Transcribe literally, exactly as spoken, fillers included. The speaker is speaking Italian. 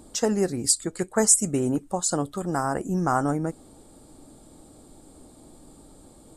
c'è il rischio che questi beni possano tornare in mano ai mafiosi.